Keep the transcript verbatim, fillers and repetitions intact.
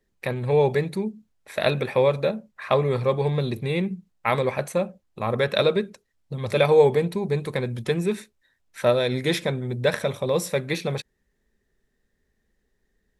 كان هو وبنته في قلب الحوار ده، حاولوا يهربوا هما الاتنين، عملوا حادثة، العربية اتقلبت. لما طلع هو وبنته، بنته كانت بتنزف، فالجيش كان متدخل خلاص، فالجيش لما